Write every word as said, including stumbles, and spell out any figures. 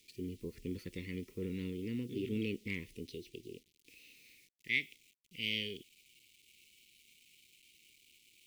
گفتیم میپختیم به خاطر همین کرونا و اینا ما بیرون نرفتیم کیک بگیریم. بعد